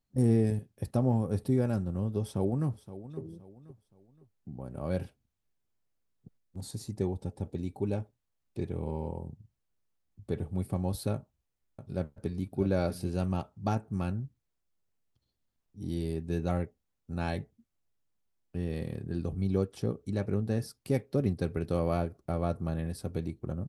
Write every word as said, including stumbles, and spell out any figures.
Eh, estamos, estoy ganando, ¿no? Dos a uno. Sí. Bueno, a ver, no sé si te gusta esta película, pero, pero es muy famosa. La película se llama Batman y eh, The Dark Knight eh, del dos mil ocho. Y la pregunta es, ¿qué actor interpretó a, Bat- a Batman en esa película, no?